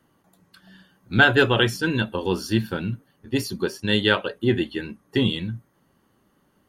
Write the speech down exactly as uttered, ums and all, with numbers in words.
Ma d iḍrisen ɣezzifen d iseggasen aya ideg n tin